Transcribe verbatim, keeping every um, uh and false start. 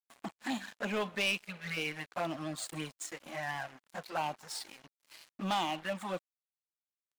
Robeek-brede kan ons niet uh, het laten zien. Maar dan wordt